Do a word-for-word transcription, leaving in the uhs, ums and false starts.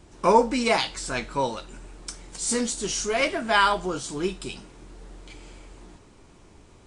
O B X, I call it. Since the Schrader valve was leaking,